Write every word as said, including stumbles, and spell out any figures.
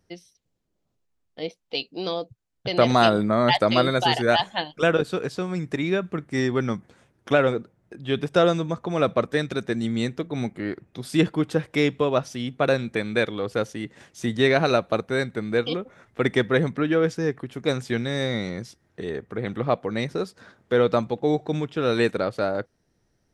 es, este, no Está tener mal, ¿no? Está mal en justificación la para, sociedad. ajá, Claro, eso, eso me intriga porque, bueno, claro, yo te estaba hablando más como la parte de entretenimiento, como que tú sí escuchas K-pop así para entenderlo, o sea, si, si llegas a la parte de entenderlo, porque, por ejemplo, yo a veces escucho canciones, eh, por ejemplo, japonesas, pero tampoco busco mucho la letra, o sea,